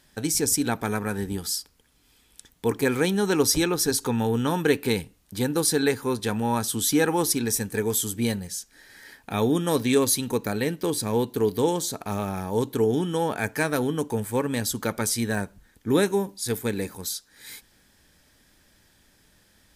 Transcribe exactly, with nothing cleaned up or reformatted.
Dice así la palabra de Dios. Porque el reino de los cielos es como un hombre que, yéndose lejos, llamó a sus siervos y les entregó sus bienes. A uno dio cinco talentos, a otro dos, a otro uno, a cada uno conforme a su capacidad. Luego se fue lejos.